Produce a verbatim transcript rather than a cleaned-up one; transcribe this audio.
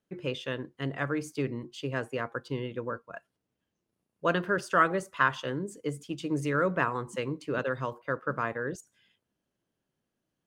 patient and every student she has the opportunity to work with. One of her strongest passions is teaching zero balancing to other healthcare providers